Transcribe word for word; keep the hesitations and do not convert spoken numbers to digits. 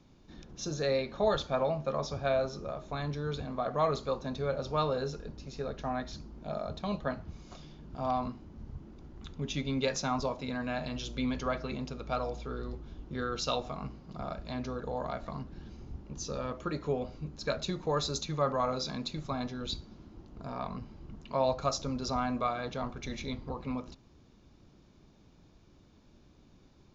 This is a chorus pedal that also has uh, flangers and vibratos built into it, as well as a T C Electronics uh, tone print, um, which you can get sounds off the internet and just beam it directly into the pedal through your cell phone, uh, Android or iPhone. It's uh, pretty cool. It's got two choruses, two vibratos, and two flangers, um, all custom designed by John Petrucci, working with